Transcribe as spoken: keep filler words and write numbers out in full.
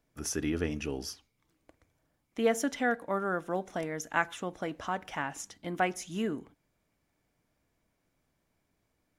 The City of Angels. The Esoteric Order of Role Players Actual Play Podcast invites you